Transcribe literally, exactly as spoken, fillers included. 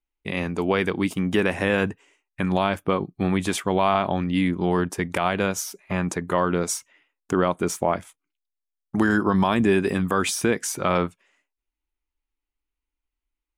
and the way that we can get ahead in life, but when we just rely on you, Lord, to guide us and to guard us throughout this life. We're reminded in verse six of